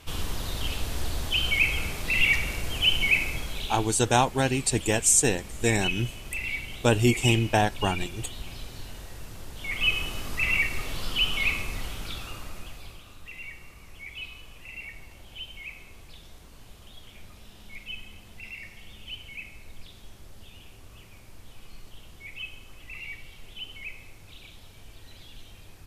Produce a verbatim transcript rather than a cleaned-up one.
I was about ready to get sick then, but he came back running.